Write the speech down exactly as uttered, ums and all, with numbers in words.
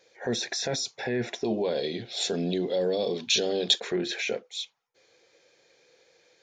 Her success paved the way for new era of giant cruise ships.